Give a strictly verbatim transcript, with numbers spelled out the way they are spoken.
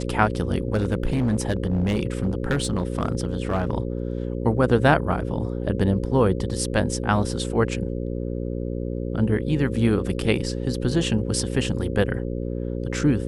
to calculate whether the payments had been made from the personal funds of his rival, or whether that rival had been employed to dispense Alice's fortune. Under either view of the case, his position was sufficiently bitter. The truth